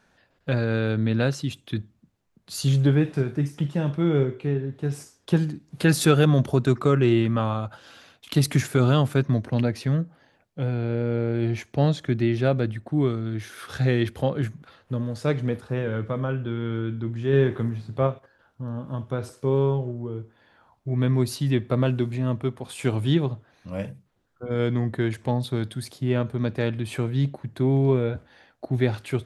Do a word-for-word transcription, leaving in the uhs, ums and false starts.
Euh, mais là, si je te, si je devais te- t'expliquer un peu euh, quel, qu'est-ce- quel, quel serait mon protocole et ma, qu'est-ce que je ferais en fait, mon plan d'action, euh, je pense que déjà, bah, du coup, euh, je ferais, je prends, je- dans mon sac, je mettrais euh, pas mal de, d'objets, comme je sais pas, un, un passeport ou, euh, ou même aussi des, pas mal d'objets un peu pour survivre. Ouais. Euh, donc, euh, je pense euh, tout ce qui est un peu matériel de survie, couteau, euh, couverture